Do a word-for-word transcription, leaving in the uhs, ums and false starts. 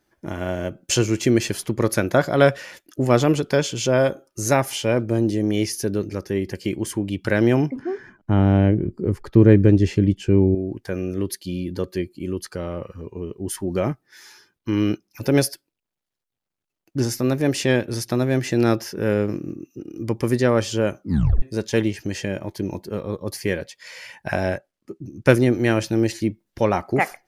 przerzucimy się w stu procentach, ale uważam, że też, że zawsze będzie miejsce do, dla tej takiej usługi premium, mhm. w której będzie się liczył ten ludzki dotyk i ludzka usługa. Natomiast zastanawiam się, zastanawiam się nad, bo powiedziałaś, że zaczęliśmy się o tym otwierać. Pewnie miałaś na myśli Polaków. Tak.